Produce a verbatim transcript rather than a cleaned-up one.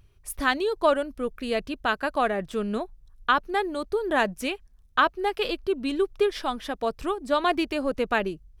স্থানীয়করণ প্রক্রিয়াটি পাকা করার জন্য আপনার নতুন রাজ্যে আপনাকে একটি বিলুপ্তির শংসাপত্র জমা দিতে হতে পারে।